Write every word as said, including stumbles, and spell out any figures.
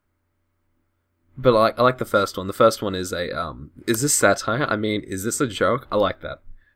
But I like, I like the first one. The first one is a, um, is this satire? I mean, is this a joke? I like that.